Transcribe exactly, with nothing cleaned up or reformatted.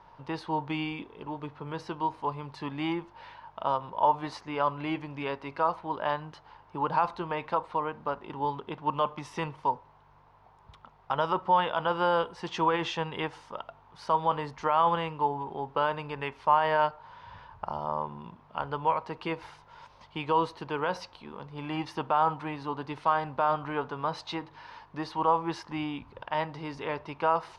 this will be it will be permissible for him to leave. Um, obviously on leaving the i'tikaf will end, he would have to make up for it, but it will it would not be sinful. Another point, another situation, if someone is drowning or, or burning in a fire, um, and the mu'takif, he goes to the rescue and he leaves the boundaries or the defined boundary of the masjid, this would obviously end his i'tikaf.